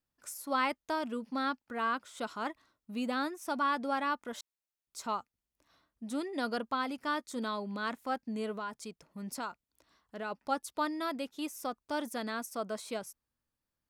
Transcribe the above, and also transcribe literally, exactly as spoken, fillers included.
स्वायत्त रूपमा प्राग सहर विधानसभाद्वारा प्रशासित छ, जुन नगरपालिका चुनाउमार्फत निर्वाचित हुन्छ, र पचपन्नदेखि सत्तरजना सदस्य।